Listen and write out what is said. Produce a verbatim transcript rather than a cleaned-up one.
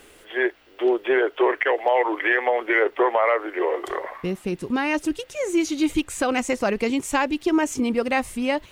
de, do diretor, que é o Mauro Lima, um diretor maravilhoso. Perfeito. Maestro, o que, que existe de ficção nessa história? Porque a gente sabe que uma cinebiografia